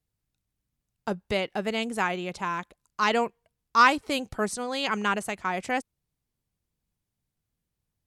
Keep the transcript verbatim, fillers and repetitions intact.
a bit of an anxiety attack. I don't, I think personally, I'm not a psychiatrist.